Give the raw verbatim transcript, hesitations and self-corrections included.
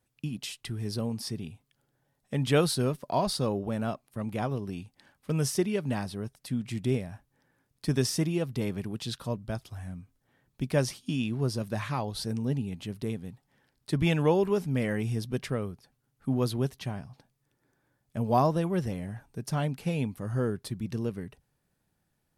each to his own city. And Joseph also went up from Galilee, from the city of Nazareth to Judea, to the city of David, which is called Bethlehem, because he was of the house and lineage of David, to be enrolled with Mary his betrothed, who was with child. And while they were there, the time came for her to be delivered.